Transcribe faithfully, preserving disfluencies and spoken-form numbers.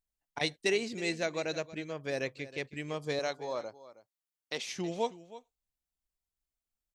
Aí três meses agora da primavera, que, que é primavera agora, é chuva.